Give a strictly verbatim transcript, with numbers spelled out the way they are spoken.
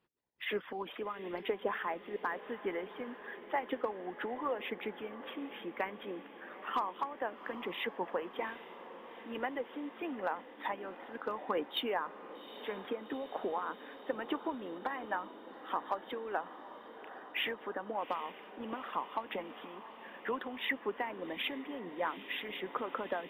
师父希望你们这些孩子把自己的心在这个五浊恶世之间清洗干净，好好的跟着师父回家。你们的心净了，才有资格回去啊！人间多苦啊，怎么就不明白呢？好好修了。师父的墨宝，你们好好珍惜，如同师父在你们身边一样，时时刻刻的